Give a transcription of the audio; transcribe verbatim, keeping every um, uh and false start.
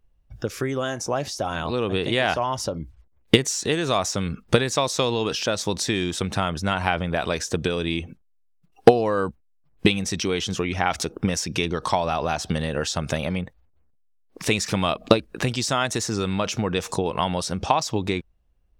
the freelance lifestyle. A little bit, I think yeah. It's awesome. It's it is awesome, but it's also a little bit stressful too. Sometimes not having that like stability, or being in situations where you have to miss a gig or call out last minute or something. I mean, things come up. Like Thank You Scientist is a much more difficult and almost impossible gig